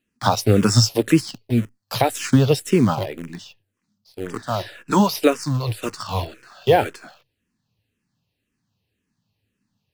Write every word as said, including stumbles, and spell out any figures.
passen. Und das ist wirklich ein krass schweres Thema eigentlich. So. Total. Loslassen und Vertrauen. Ja. Leute.